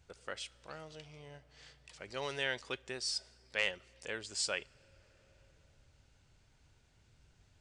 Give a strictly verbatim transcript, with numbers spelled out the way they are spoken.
The fresh browser here. If I go in there and click this, bam, there's the site.